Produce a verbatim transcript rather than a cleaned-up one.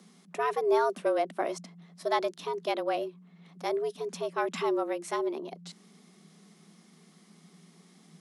Drive a nail through it first, so that it can't get away. Then we can take our time over examining it.